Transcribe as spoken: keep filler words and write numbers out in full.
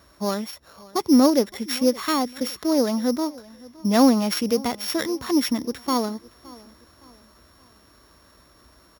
Horace, what motive could she have had for spoiling her book, knowing as she did that certain punishment would follow?